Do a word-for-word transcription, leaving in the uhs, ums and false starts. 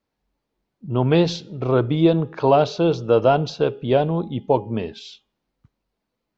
Només rebien classes de dansa, piano i poc més.